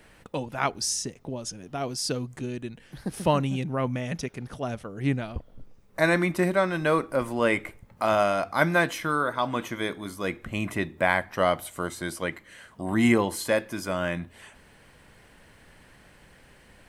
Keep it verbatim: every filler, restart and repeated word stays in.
oh, that was sick, wasn't it? That was so good and funny and romantic and clever, you know. And I mean, to hit on a note of like, uh, I'm not sure how much of it was like painted backdrops versus like real set design.